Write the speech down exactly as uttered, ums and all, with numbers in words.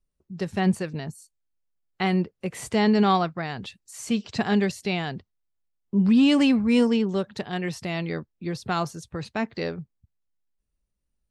defensiveness and extend an olive branch, seek to understand, really, really look to understand your, your spouse's perspective,